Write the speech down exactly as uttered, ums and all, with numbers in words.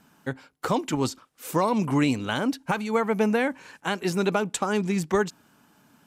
come to us from Greenland. Have you ever been there? And isn't it about time these birds